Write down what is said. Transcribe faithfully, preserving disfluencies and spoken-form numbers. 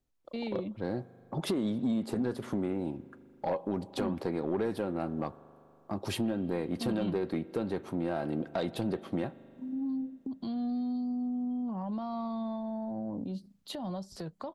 이 그래? 혹시 이, 이 전자제품이 어, 우리 좀 응, 되게 오래전 한 막, 한 구십 년대, 응, 응. 이천 년대에도 있던 제품이야? 아니면, 아, 이천 제품이야? 음, 음, 아마 있지 않았을까?